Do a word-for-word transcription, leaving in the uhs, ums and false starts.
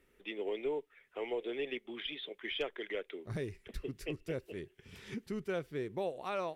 Dine Renault, à un moment donné, les bougies sont plus chères que le gâteau. Oui, tout, tout à fait. Tout à fait. Bon, alors,